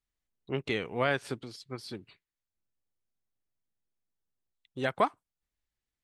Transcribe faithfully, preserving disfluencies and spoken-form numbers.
Ok, ouais, c'est poss- c'est possible. Il y a quoi?